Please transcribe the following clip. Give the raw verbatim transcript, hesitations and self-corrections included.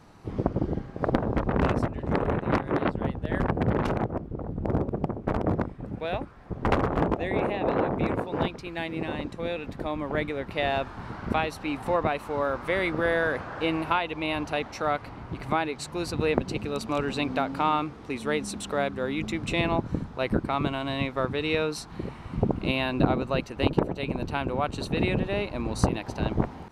Passenger trailer, there it is right there. Well, there you have it, a beautiful nineteen ninety-nine Toyota Tacoma regular cab, five speed four by four, very rare, in high demand type truck. You can find it exclusively at meticulous motors inc dot com. Please rate and subscribe to our YouTube channel, like or comment on any of our videos. And I would like to thank you for taking the time to watch this video today, and we'll see you next time.